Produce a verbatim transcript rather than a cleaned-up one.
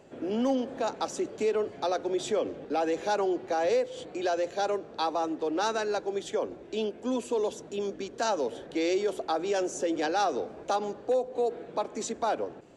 Nunca asistieron a la comisión, la dejaron caer y la dejaron abandonada en la comisión. Incluso los invitados que ellos habían señalado tampoco participaron.